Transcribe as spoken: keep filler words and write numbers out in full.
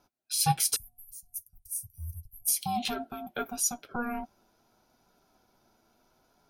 sixteen. Ski jumping at the Sapporo